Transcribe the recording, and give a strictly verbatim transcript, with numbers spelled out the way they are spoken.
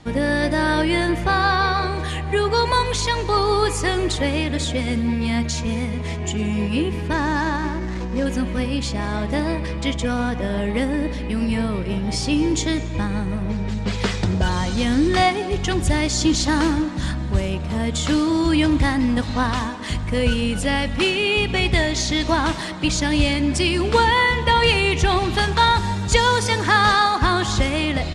我得到远方，如果梦想不曾坠落悬崖，且举一发，又怎会晓得执着的人拥有隐形翅膀？把眼泪种在心上，会开出勇敢的花，可以在疲惫的时光闭上眼睛，闻到一种芬芳，就像好好睡了